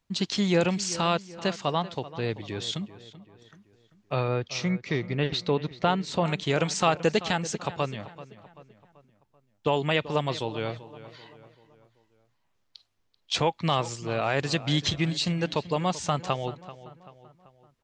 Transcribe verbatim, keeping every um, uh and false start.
önceki yarım saatte falan toplayabiliyorsun. Ee, çünkü güneş doğduktan sonraki yarım saatte de kendisi kapanıyor. Dolma yapılamaz oluyor. Çok nazlı. Ayrıca bir iki gün içinde toplamazsan tam ol